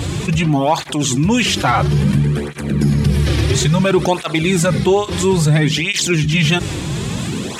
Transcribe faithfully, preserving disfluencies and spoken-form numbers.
de mortos no estado. Esse número contabiliza todos os registros de janeiro